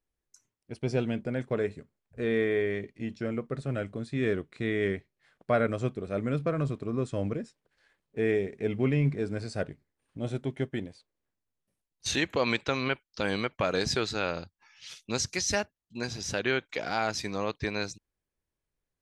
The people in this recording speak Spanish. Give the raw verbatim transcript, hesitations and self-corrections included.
especialmente en el colegio. Eh, y yo en lo personal considero que para nosotros, al menos para nosotros los hombres, eh, el bullying es necesario. No sé tú qué opines. Sí, pues a mí también me, también me parece, o sea, no es que sea necesario de que, ah, si no lo tienes